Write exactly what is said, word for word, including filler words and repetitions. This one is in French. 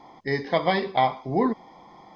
et travaille à Wolverhampton.